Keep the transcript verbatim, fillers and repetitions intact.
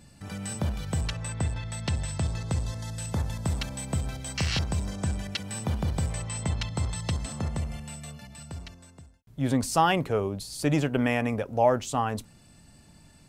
Using sign codes, cities are demanding that large signs